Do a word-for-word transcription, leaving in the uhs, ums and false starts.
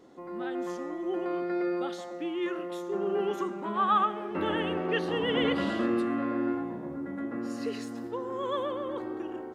Mein Sohn, was birgst du so bang dein Gesicht? Siehst